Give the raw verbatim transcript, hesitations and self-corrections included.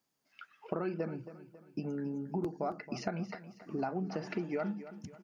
Freuden ingurukoak izanik, laguntza eskailuan